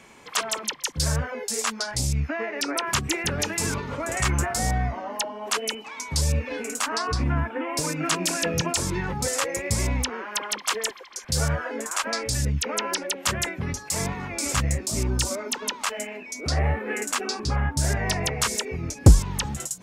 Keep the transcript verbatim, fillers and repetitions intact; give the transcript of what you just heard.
Sometimes my secret might get a little crazy. Always I'm not going nowhere from you, baby. I'm just trying to change the game. And the words are saying, let me do my thing.